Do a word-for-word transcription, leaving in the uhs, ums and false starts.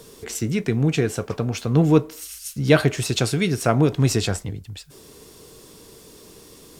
сидит и мучается, потому что, ну вот, я хочу сейчас увидеться, а мы вот мы сейчас не видимся.